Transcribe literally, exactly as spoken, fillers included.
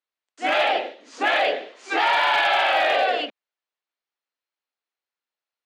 Snake! Snake! Snake!